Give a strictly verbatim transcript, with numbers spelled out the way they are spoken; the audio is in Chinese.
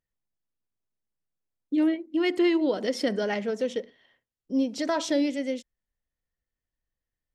因为因为对于我的选择来说，就是你知道生育这件事。